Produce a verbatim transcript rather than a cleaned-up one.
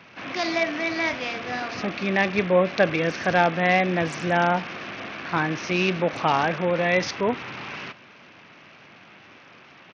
गले में लगेगा। सकीना की बहुत तबीयत ख़राब है, नज़ला, खांसी, बुखार हो रहा है इसको।